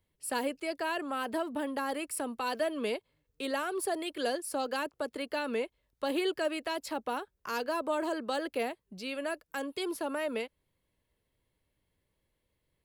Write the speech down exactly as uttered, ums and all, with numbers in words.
साहित्यकार माधव भण्डारीक सम्पादनमे इलामसँ निकलल सौगात पत्रिकामे पहिल कविता छपा आगाँ बढ़ल बलकेँ जीवनक अन्तिम समयमे